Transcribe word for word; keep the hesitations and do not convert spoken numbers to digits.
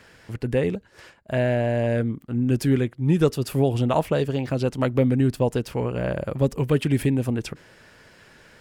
over te delen. Uh, natuurlijk niet dat we het vervolgens in de aflevering gaan zetten, maar ik ben benieuwd wat dit voor uh, wat, wat jullie vinden van dit soort.